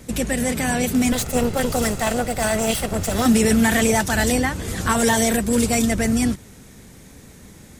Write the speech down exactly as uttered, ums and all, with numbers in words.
Hay que perder cada vez menos tiempo en comentar lo que cada día dice Puigdemont. Vive en una realidad paralela, habla de república independiente.